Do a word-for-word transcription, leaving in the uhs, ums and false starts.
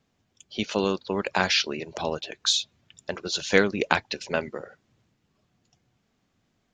He followed Lord Ashley in politics, and was a fairly active member.